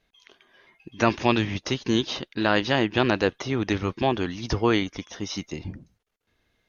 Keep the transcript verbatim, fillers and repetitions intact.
D'un point de vue technique, la rivière est bien adaptée au développement de l'hydroélectricité.